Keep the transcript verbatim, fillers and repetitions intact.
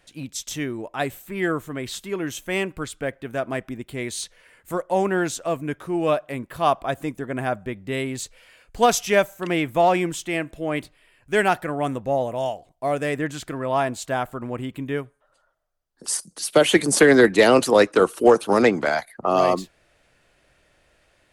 eats two. I fear from a Steelers fan perspective that might be the case. For owners of Nacua and Kupp, I think they're going to have big days. Plus, Jeff, from a volume standpoint, they're not going to run the ball at all, are they? They're just going to rely on Stafford and what he can do? Especially considering they're down to like their fourth running back. Um, right.